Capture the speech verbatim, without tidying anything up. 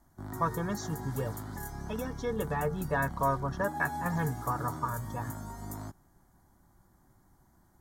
فاطمه ستوده: اگر جلد بعدی در کار باشد قطعا همین کار را خواهم کرد.